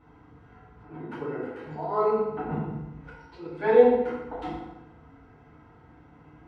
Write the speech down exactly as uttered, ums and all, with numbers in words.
We put it on to the fitting.